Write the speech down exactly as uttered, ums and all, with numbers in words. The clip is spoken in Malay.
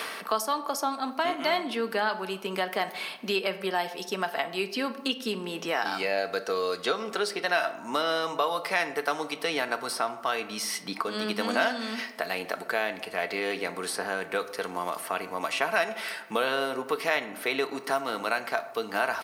kosong kosong empat mm-hmm. dan juga boleh tinggalkan di F B Live IKIM F M, di YouTube IKIM Media. Ya, betul. Jom terus kita nak membawakan tetamu kita yang dah pun sampai di di konti mm-hmm. kita Mona. Tak lain tak bukan, kita ada yang berusaha Doktor Muhammad Farid Muhammad Syahran, merupakan fellow utama merangkap pengarah